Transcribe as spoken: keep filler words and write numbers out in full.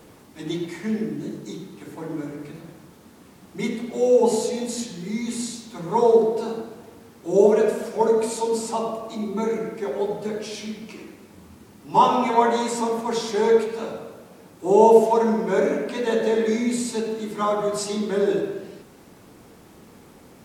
Men de kunne ikke formørke det. Mitt åsyns lys strålte over et folk som satt i mørke og dødsskygge. Mange var de som forsøkte å formørke dette lyset ifra Guds himmel.